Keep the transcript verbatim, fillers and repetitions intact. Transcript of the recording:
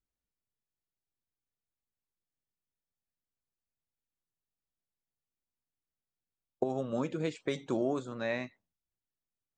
Povo muito respeitoso, né?